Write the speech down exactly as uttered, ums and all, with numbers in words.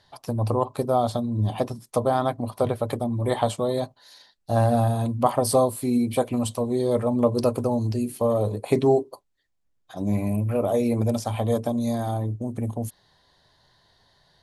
رحت مطروح كده عشان حتة الطبيعة هناك مختلفة كده، مريحة شوية. آه البحر صافي بشكل مش طبيعي، الرملة بيضة كده ونظيفة، هدوء يعني غير أي مدينة ساحلية تانية ممكن يكون